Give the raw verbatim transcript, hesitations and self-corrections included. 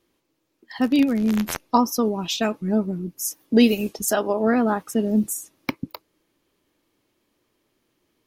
Heavy rains also washed out railroads, leading to several rail accidents.